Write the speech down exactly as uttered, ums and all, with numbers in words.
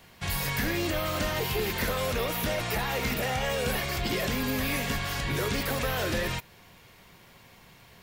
闇に飲み込まれ